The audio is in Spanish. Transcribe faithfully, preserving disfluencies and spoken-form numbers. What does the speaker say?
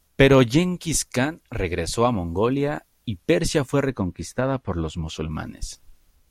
Pero Genghis Khan regresó a Mongolia y Persia fue reconquistada por los musulmanes.